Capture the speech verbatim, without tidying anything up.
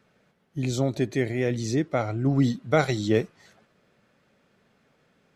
Ils ont été réalisés par Louis Barillet.